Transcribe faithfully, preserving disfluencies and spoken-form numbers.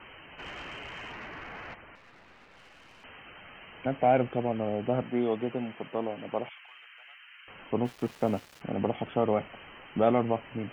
انت عارف طبعا أنا دهب دي وجهتي المفضله. انا بروح في نص السنه، يعني بروح في شهر واحد بقالي اربع سنين.